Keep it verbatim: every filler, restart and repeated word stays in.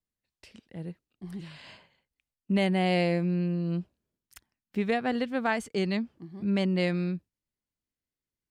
Del af det. Nanna, øhm, vi er ved at være lidt ved vejs ende, mm-hmm. men øhm,